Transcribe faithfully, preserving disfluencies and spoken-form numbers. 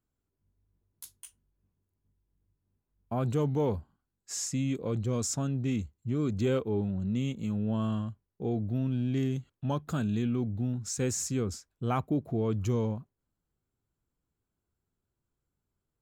Ọjọ́bọ̀ sí ọjọ́ Sunday yóò jẹ́ oòrùn ní ìwọ̀n ogún lé mọ́kànlélógún Celsius lákòókò ọjọ́